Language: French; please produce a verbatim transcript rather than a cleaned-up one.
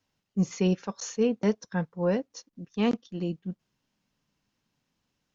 Il s'est efforcé d'être un poète, bien qu'il ait douté.